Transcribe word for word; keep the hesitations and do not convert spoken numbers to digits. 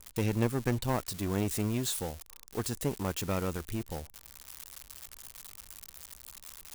They had never been taught to do anything useful, or to think much about other people.